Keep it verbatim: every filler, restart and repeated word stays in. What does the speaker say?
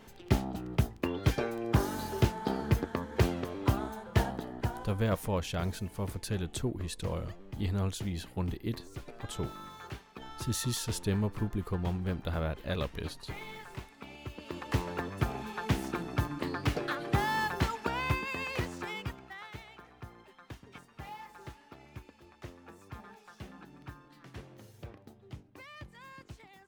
Der hver får chancen for at fortælle to historier i henholdsvis runde et og to. Til sidst så stemmer publikum om, hvem der har været allerbedst.